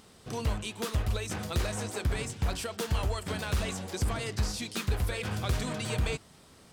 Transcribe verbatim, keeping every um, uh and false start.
Will no equal a place unless it's a base. I trouble my worth when I lace. This fire just to keep the faith. I'll do the amazing.